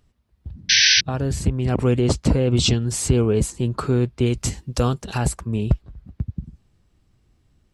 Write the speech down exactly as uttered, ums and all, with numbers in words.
Other similar British television series included Don't Ask Me!